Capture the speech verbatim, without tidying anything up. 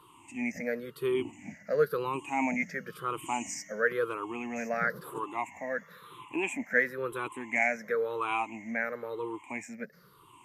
anything on YouTube. I looked a long time on YouTube to try to find a radio that I really, really liked for a golf cart. And there's some crazy ones out there, guys that go all out and mount them all over places, but